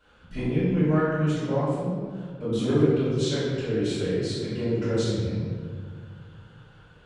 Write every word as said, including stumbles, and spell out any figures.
"Opinion?" remarked Mister Boffin, observant of the secretary's face, again addressing him.